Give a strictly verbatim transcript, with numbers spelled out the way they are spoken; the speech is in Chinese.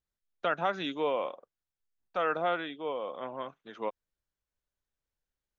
但是它是一个，但是它是一个，嗯哼，你说。